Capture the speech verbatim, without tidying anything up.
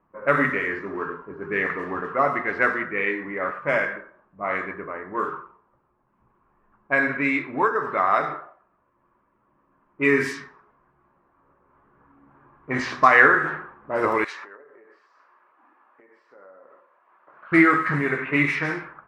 every day is the word is the day of the Word of God, because every day we are fed by the divine Word. And the Word of God is inspired by the Holy Spirit. It's, it's a clear communication